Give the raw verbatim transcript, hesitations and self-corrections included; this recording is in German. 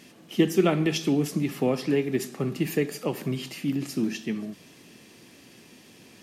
Hierzulande stoßen die Vorschläge des Pontifex auf nicht viel Zustimmung.